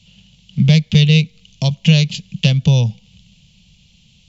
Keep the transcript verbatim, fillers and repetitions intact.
Backpedal, Optrax, Tempo.